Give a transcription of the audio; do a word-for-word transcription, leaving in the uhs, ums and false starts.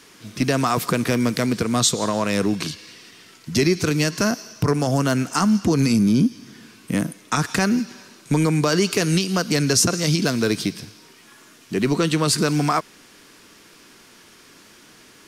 Tidak maafkan kami, kami termasuk orang-orang yang rugi. Jadi ternyata permohonan ampun ini ya, akan mengembalikan nikmat yang dasarnya hilang dari kita. Jadi bukan cuma sekedar memaafkan.